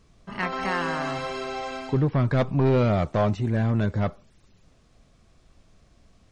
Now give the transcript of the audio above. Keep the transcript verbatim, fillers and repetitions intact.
อากาศคุณผู้ฟังครับเมื่อตอนที่แล้วนะครับ